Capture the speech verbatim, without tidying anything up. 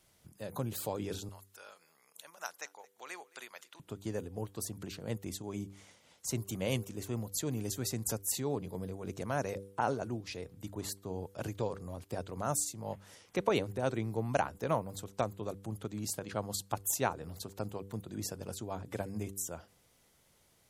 eh, con il Feuersnot. E Madante, ecco, volevo prima di tutto chiederle molto semplicemente i suoi sentimenti, le sue emozioni, le sue sensazioni, come le vuole chiamare, alla luce di questo ritorno al Teatro Massimo, che poi è un teatro ingombrante, no? Non soltanto dal punto di vista, diciamo, spaziale, non soltanto dal punto di vista della sua grandezza.